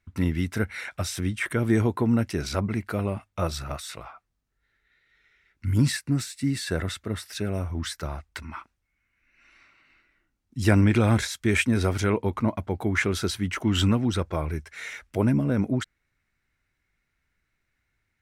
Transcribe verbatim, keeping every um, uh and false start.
vítr a svíčka v jeho komnatě zablikala a zhasla. Místností se rozprostřela hustá tma. Jan Mydlář spěšně zavřel okno a pokoušel se svíčku znovu zapálit. Po nemalém úsilí